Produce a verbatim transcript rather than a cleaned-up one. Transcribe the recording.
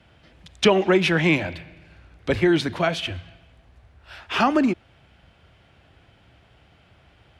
Don't raise your hand. But here's the question. How many